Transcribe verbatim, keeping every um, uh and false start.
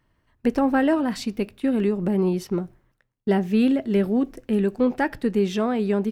met en valeur l'architecture et l'urbanisme. La ville, les routes et le contact des gens ayant